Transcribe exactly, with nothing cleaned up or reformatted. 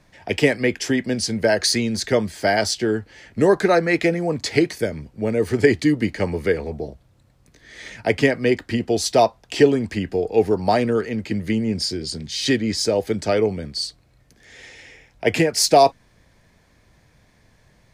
I can't make treatments and vaccines come faster, nor could I make anyone take them whenever they do become available. I can't make people stop killing people over minor inconveniences and shitty self-entitlements. I can't stop